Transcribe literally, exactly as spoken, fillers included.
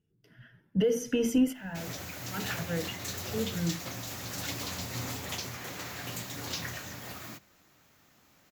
This species has, on average, two broods.